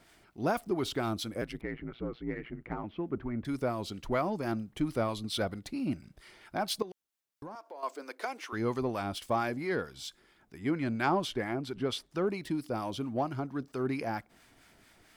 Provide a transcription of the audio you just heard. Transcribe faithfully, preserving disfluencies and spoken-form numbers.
left the Wisconsin Education Association Council between two thousand twelve and two thousand seventeen. That's the drop-off in the country over the last five years. The union now stands at just thirty-two thousand one hundred thirty active